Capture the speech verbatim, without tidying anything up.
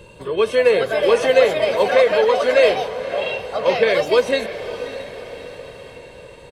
What's your name? What's your name? Okay, but what's your name? Okay, what's his